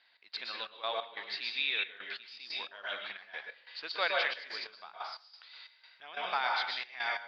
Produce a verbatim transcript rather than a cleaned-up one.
it's going to look well with your T V or your P C wherever you connect it. So let's go ahead and check and see what's in the box. Now in the box, you're going to have